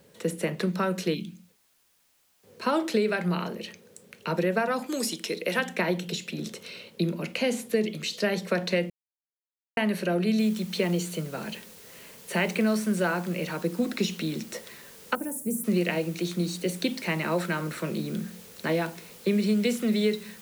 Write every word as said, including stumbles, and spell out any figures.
das Zentrum Paul Klee. Paul Klee war Maler, aber er war auch Musiker. Er hat Geige gespielt, im Orchester, im Streichquartett. Seine Frau Lili die Pianistin war. Zeitgenossen sagen, er habe gut gespielt, aber das wissen wir eigentlich nicht. Es gibt keine Aufnahmen von ihm. Naja, immerhin wissen wir,